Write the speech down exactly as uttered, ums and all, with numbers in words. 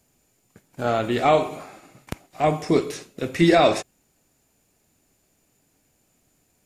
uh, the out output, the P out.